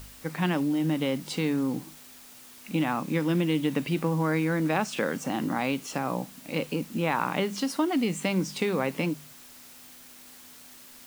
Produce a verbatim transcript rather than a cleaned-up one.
you're kind of limited to, you know, you're limited to the people who are your investors in, right? So, it, it yeah, it's just one of these things, too. I think